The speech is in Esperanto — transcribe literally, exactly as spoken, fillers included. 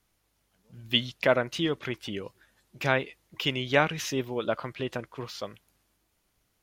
Vi garantiu pri tio, kaj ke ni ja ricevu la kompletan kurson.